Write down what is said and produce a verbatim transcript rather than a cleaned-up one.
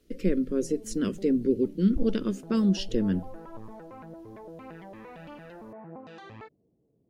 Camper sitzen auf dem Boden oder auf Baumstämmen.